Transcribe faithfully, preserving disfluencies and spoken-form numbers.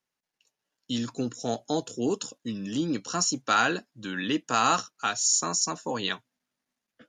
Il comprend entre autres une ligne principale de Lépare à Saint-Symphorien.